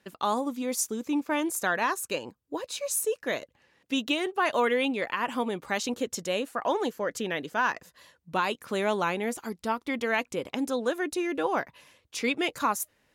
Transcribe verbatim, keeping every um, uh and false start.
If all of your sleuthing friends start asking, what's your secret? Begin by ordering your at-home impression kit today for only fourteen ninety-five. Byte clear aligners are doctor-directed and delivered to your door. Treatment costs